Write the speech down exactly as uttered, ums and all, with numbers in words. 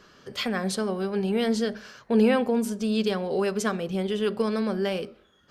太难受了，我我宁愿是我宁愿工资低一点，我我也不想每天就是过那么累。